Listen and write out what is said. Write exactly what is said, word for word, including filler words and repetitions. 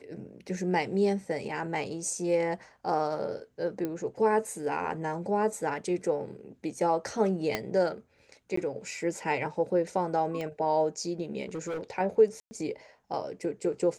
嗯，就是买面粉呀，买一些呃呃，比如说瓜子啊、南瓜子啊这种比较抗炎的这种食材，然后会放到面包机里面，就是它会自己呃就就就